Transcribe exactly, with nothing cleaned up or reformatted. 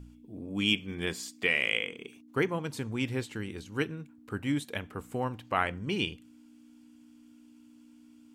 Weedness Day. Great Moments in Weed History is written, produced, and performed by me,